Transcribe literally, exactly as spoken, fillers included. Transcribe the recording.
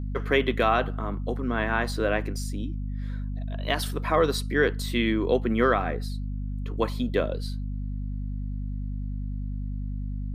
I prayed to God, um, open my eyes so that I can see. Ask for the power of the Spirit to open your eyes to what He does.